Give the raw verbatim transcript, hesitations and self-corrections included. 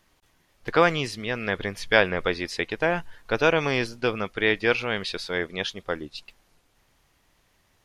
Такова неизменная принципиальная позиция Китая, которой мы издавна придерживаемся в своей внешней политике.